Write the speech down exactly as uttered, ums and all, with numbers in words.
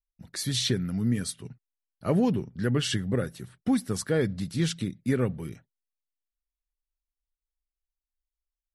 к священному месту. А воду для больших братьев пусть таскают детишки и рабы.